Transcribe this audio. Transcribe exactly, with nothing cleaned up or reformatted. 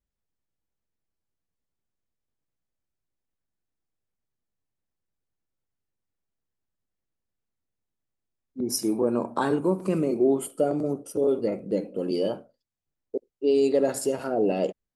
Y sí, bueno, algo que me gusta mucho de, de actualidad, eh, gracias a la